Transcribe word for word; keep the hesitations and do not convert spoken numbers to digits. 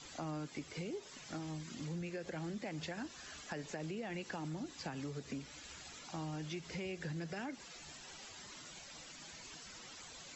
तिथे भूमिगत राहून त्यांच्या हालचाली आणि कामं चालू होती. जिथे घनदाट